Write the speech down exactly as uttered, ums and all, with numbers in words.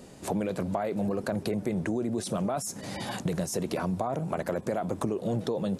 Formula terbaik memulakan kempen dua ribu sembilan belas dengan sedikit hambar, manakala Perak bergelut untuk mencapai